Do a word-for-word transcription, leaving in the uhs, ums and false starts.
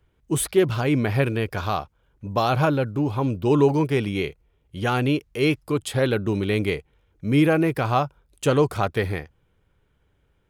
اس کے بھائی مہر نے کہا، بارہ لڈو ہم دو لوگوں کے لیے، یعنی ایک کو چھ لڈو ملیں گے۔ میرا نے کہا، چلو کھاتے ہیں۔